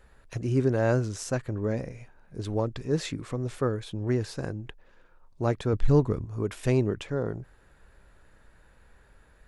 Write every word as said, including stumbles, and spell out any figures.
And even as the second ray is wont to issue from the first and reascend, like to a pilgrim who would fain return,